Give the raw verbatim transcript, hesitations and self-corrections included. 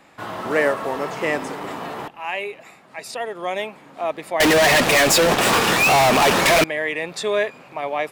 rare form of cancer. I I started running uh, before I knew I had cancer. Um, I kind of married into it. My wife